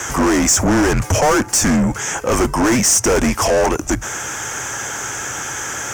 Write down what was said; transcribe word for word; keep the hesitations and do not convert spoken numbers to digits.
Grace. We're in part two of a great study called the